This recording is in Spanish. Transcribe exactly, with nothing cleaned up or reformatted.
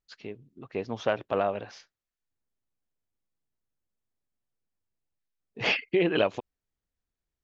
Es que lo que es no usar palabras. De la